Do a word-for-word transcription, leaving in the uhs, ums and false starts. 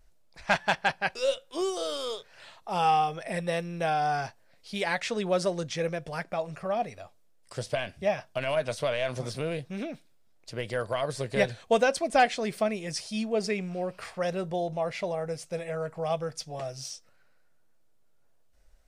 um, and then uh, he actually was a legitimate black belt in karate, though. Chris Penn. Yeah. Oh, no, wait. That's why they had him for this movie? Mm-hmm. To make Eric Roberts look good? Yeah. Well, that's what's actually funny is he was a more credible martial artist than Eric Roberts was.